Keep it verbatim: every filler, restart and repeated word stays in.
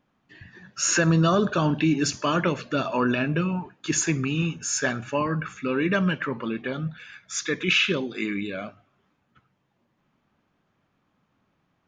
Seminole County is part of the Orlando-Kissimmee-Sanford, Florida Metropolitan Statisticial Area.